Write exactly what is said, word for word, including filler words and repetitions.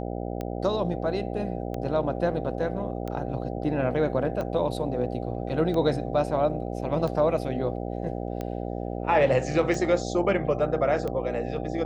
Todos mis parientes del lado materno y paterno, a los que tienen arriba de cuarenta, todos son diabéticos. El único que se va salvando, salvando hasta ahora soy yo. Ah, el ejercicio físico es súper importante para eso, porque el ejercicio físico